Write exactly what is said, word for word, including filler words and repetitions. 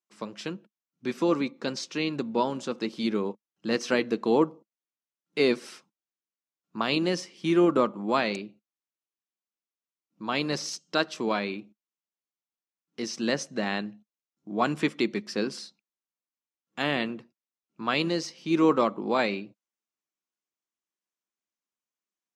function. Before we constrain the bounds of the hero, let's write the code. If minus hero.y minus touch.y is less than one hundred fifty pixels and minus hero.y